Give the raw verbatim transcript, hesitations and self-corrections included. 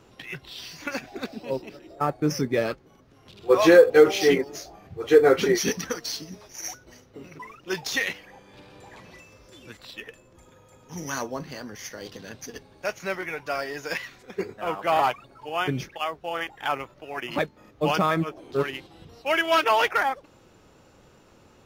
bitch. Oh, not this again. Legit no cheats. Legit no cheats. Legit no cheats. Legit. Legit. Oh wow, one hammer strike and that's it. That's never gonna die, is it? No. Oh god. One flower point out of forty. I, one time. forty. forty-one, holy crap!